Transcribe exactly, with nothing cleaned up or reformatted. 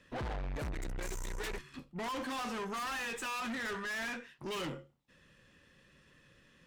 Y'all niggas better be ready. Bro, causing riots out here, man. Look.